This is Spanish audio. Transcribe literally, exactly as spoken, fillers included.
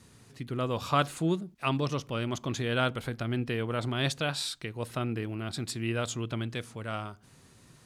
titulado Hard Food. Ambos los podemos considerar perfectamente obras maestras que gozan de una sensibilidad absolutamente fuera,